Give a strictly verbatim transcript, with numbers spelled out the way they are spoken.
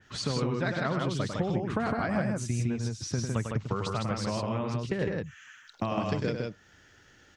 So, so it was actually, I was just like, holy crap, I haven't seen this since like the first time I saw it when I was a kid. Uh, I think that, that